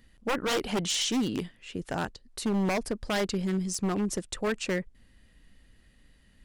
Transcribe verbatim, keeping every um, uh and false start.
What right had she, she thought, to multiply to him his moments of torture?